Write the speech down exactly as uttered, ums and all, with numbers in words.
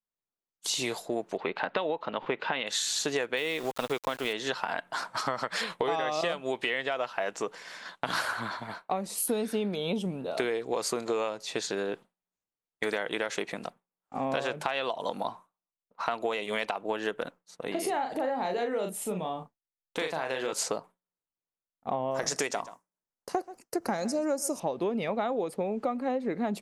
几乎不会看，但我可能会看一眼世界杯，我可能会关注一眼日韩，我有点羡慕别人家的孩子。啊，孙兴民什么的。对，我孙哥确实有点有点水平的，哦、但是他也老了嘛，韩国也永远打不过日本，所以他现在他现在还在热刺吗？对，他还在热刺，哦，还是队长。他他感觉在热刺好多年，我感觉我从刚开始看球